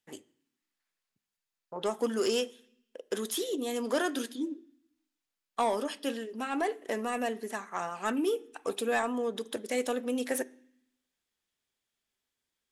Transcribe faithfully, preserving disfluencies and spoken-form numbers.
الموضوع كله إيه، روتين يعني مجرد روتين. آه، رُحت المعمل، المعمل بتاع عمي، قُلت له: "يا عمو الدكتور بتاعي طالب منّي كذا."